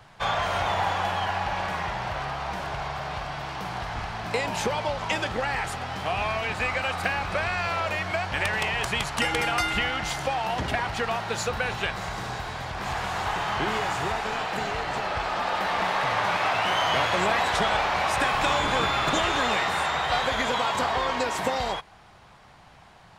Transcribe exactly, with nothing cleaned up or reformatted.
In trouble in the grasp. Oh, is he going to tap out? He and there he is. He's giving up. Huge fall. Captured off the submission. He is revving up the engine. Got the legs trapped. Stepped over. Cloverleaf. I think he's about to earn this fall.